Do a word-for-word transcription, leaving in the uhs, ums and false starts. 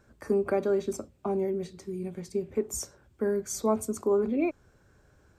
Congratulations on your admission to the University of Pittsburgh Swanson School of Engineering.